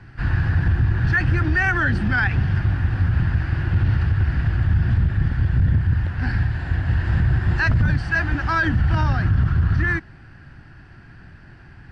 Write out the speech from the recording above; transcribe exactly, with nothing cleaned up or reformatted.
Check your mirrors, mate. Echo seven oh five.